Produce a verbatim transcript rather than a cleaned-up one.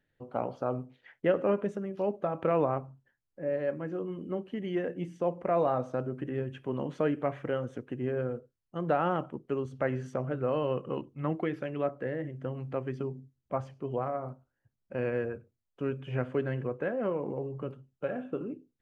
local, sabe? E eu tava pensando em voltar pra lá. É, mas eu não queria ir só pra lá, sabe? Eu queria, tipo, não só ir pra França, eu queria andar p- pelos países ao redor. Eu não conheço a Inglaterra, então talvez eu passe por lá. É, tu, tu já foi na Inglaterra ou algum canto perto ali?